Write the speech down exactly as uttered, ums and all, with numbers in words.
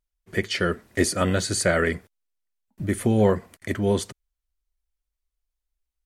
picture is unnecessary. Before, it was